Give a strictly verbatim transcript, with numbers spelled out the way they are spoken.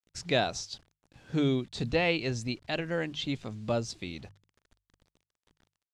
Next guest, who today is the editor-in-chief of BuzzFeed.